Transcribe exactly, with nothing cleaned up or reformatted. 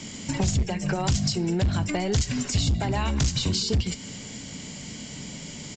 On s'est d'accord, tu me rappelles. Si je suis pas là, je suis chez Christine.